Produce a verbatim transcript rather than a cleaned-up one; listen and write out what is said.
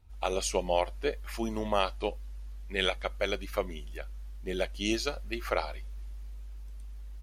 Alla sua morte fu inumato nella cappella di famiglia, nella chiesa dei Frari.